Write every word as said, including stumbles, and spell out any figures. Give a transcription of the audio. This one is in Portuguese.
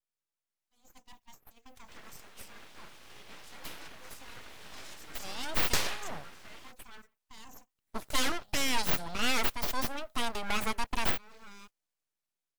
Porque é um peso, né? As pessoas não entendem, mas a depressão